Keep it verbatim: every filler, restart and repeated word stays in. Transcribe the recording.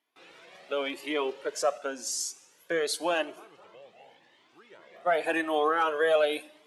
Louis Hill picks up his first win. Great hitting all around, really.